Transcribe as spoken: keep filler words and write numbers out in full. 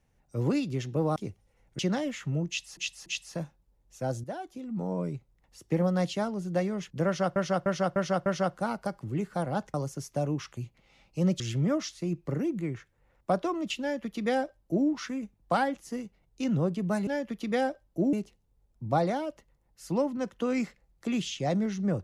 Выйдешь, бываки, начинаешь мучиться, мучиться. Создатель мой, с первоначала задаешь дрожа, дрожа, дрожа, дрожа, дрожака, как в лихорадке со старушкой. И жмешься и прыгаешь. Потом начинают у тебя уши, пальцы и ноги болеть. Начинают у тебя уши болят, словно кто их клещами жмет.